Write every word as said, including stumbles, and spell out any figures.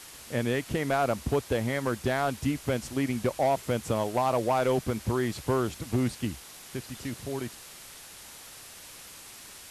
and they came out and put the hammer down. Defense leading to offense on a lot of wide open threes first. Vuski, fifty-two forty.